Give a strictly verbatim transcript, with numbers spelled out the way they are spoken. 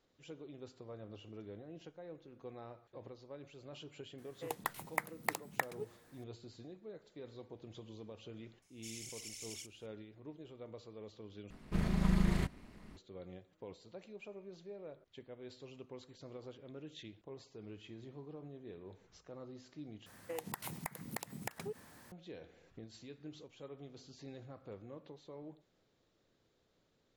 inwestowania w naszym regionie. Oni czekają tylko na opracowanie przez naszych przedsiębiorców konkretnych obszarów inwestycyjnych, bo jak twierdzą po tym, co tu zobaczyli i po tym, co usłyszeli, również od ambasadora Stanów Zjednoczonych, inwestowanie w Polsce. Takich obszarów jest wiele. Ciekawe jest to, że do Polski chcą wracać emeryci. Polscy emeryci, jest ich ogromnie wielu. Z kanadyjskimi. Gdzie? Więc jednym z obszarów inwestycyjnych na pewno to są